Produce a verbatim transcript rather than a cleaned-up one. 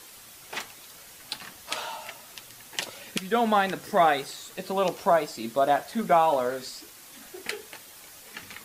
If you don't mind the price, it's a little pricey, but at two dollars,